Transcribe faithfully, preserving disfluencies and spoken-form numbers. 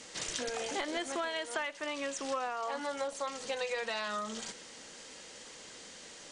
And this one is siphoning as well. And then this one's gonna go down.